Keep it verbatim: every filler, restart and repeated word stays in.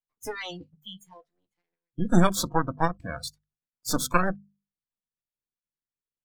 during detailed research. You can help support the podcast. Subscribe